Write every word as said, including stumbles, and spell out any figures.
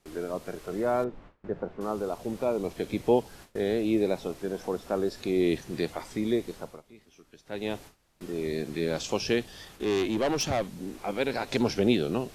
el delegado territorial, de personal de la Junta, de nuestro equipo eh, y de las asociaciones forestales que de Facile, que está por aquí, Jesús Pestaña, de, de Asfose, eh, y vamos a, a ver a qué hemos venido, ¿no?